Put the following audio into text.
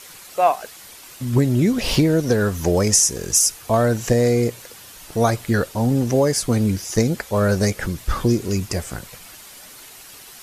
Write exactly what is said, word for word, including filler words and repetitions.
God. When you hear their voices, are they like your own voice when you think, or are they completely different?